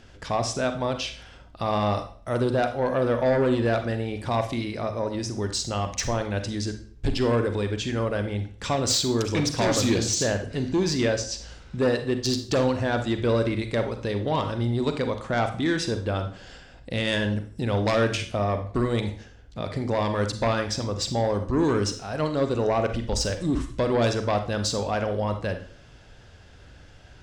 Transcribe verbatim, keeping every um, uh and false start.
cost that much. Uh, are there that, or are there already that many coffee, I'll, I'll use the word snob, trying not to use it pejoratively, but you know what I mean, connoisseurs, let's call them instead, enthusiasts that, that just don't have the ability to get what they want. I mean, you look at what craft beers have done, and, you know, large uh, brewing uh, conglomerates buying some of the smaller brewers. I don't know that a lot of people say, oof, Budweiser bought them, so I don't want that.